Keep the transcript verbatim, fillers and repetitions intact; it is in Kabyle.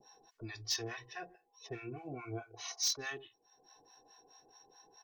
Nettat tennum tettess.